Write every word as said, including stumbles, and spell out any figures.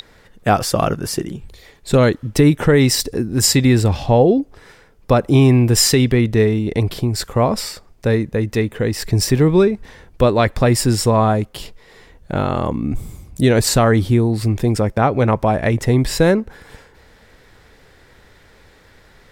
outside of the city. So decreased the city as a whole, but in the C B D and King's Cross, they, they decreased considerably. But like places like, um, you know, Surrey Hills and things like that went up by eighteen percent.